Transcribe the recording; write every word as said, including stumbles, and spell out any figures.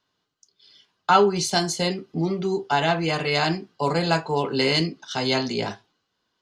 Hau izan zen mundu arabiarrean horrelako lehen jaialdia.